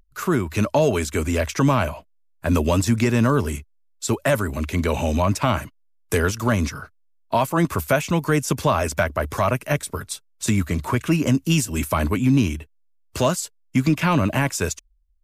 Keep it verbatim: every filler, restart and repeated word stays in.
Crew can always go the extra mile, and the ones who get in early so everyone can go home on time. There's Grainger, offering professional-grade supplies backed by product experts so you can quickly and easily find what you need. Plus, you can count on access to